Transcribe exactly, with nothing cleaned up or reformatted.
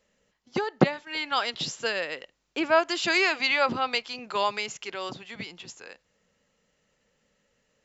You're definitely not interested. If I were to show you a video of her making gourmet Skittles, would you be interested?